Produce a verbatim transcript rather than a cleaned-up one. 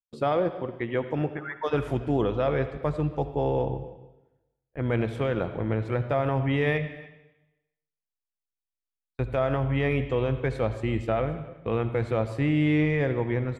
¿sabes? Porque yo como que vengo del futuro, ¿sabes? Esto pasa un poco en Venezuela. O en Venezuela estábamos bien, estábamos bien y todo empezó así, ¿sabes? Todo empezó así, el gobierno